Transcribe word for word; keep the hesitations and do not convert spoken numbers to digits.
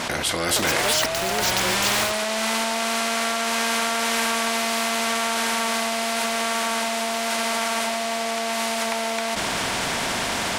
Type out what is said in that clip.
Alright, so that's next.